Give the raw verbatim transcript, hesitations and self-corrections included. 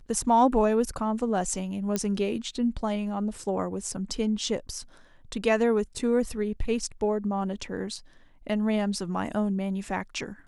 The small boy was convalescing and was engaged in playing on the floor with some tin chips, together with two or three pasteboard monitors and rams of my own manufacture.